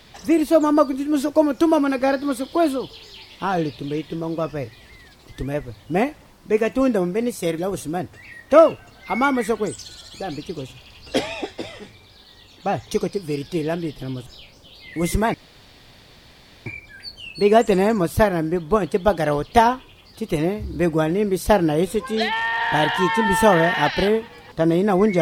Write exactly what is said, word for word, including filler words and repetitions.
Vile so mama kuti muso como tuma mana garati muso kwezo. Ali tumbe tuma ngwape. Tumepe. Me bega tunda mbeni seri la Usman. To ama muso kwe. Dambe chiko. Ba chiko chi verite lambi tana Usman. Bega tene mo sarna mbe bon ti bagara ota. Ti tene be gwani mbi sarna yesu ti parti ti bisawe après tana ina wunja